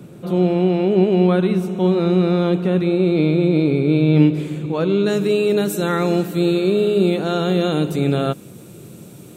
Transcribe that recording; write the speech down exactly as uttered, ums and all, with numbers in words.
ورزق كريم والذين سعوا في آياتنا